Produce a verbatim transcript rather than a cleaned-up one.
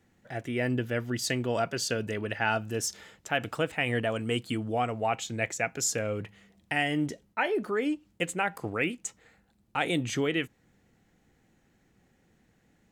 At the end of every single episode, they would have this type of cliffhanger that would make you want to watch the next episode. And I agree, it's not great. I enjoyed it.